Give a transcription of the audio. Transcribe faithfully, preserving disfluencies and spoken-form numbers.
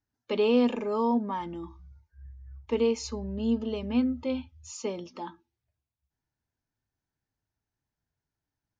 prerromano, presumiblemente celta.